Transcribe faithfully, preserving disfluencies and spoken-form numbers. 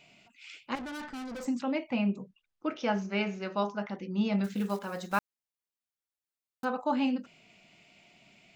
A dona Cândida se intrometendo, porque às vezes eu volto da academia, meu filho voltava de ba estava correndo